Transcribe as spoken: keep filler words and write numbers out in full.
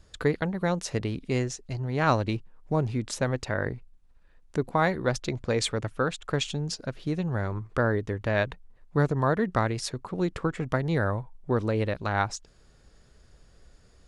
This great underground city is, in reality, one huge cemetery, the quiet resting place where the first Christians of heathen Rome buried their dead, where the martyred bodies so cruelly tortured by Nero were laid at last.